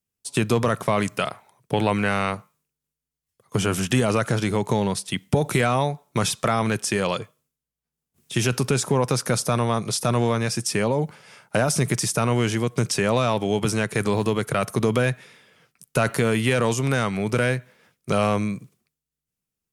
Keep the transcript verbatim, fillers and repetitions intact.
je dobrá kvalita. Podľa mňa akože vždy a za každých okolností, pokiaľ máš správne ciele. Čiže toto je skôr otázka stanova- stanovovania si cieľov. A jasne, keď si stanovuješ životné ciele alebo vôbec nejaké dlhodobé, krátkodobé, tak je rozumné a múdre um,